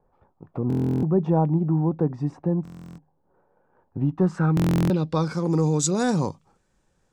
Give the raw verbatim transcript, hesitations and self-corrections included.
To není vůbec žádný důvod existence. Víte, sám napáchal mnoho zlého.